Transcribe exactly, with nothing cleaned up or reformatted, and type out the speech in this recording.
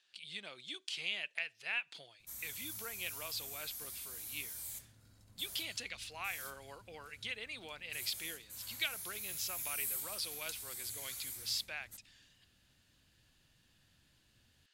you know, you can't, at that point, if you bring in Russell Westbrook for a year, you can't take a flyer or, or get anyone inexperienced. You got to bring in somebody that Russell Westbrook is going to respect